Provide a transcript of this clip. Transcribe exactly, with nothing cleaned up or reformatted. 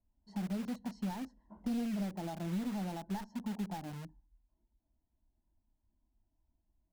Els serveis especials tenen dret a la reserva de la plaça que ocuparen.